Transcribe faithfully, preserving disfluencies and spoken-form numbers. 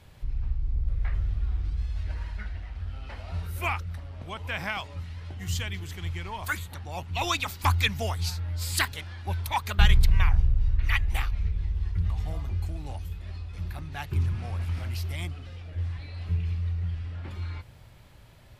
Fuck! What the hell? You said he was gonna get off. First of all, lower your fucking voice. Second, we'll talk about it tomorrow. Not now. Go home and cool off. And come back in the morning, you understand?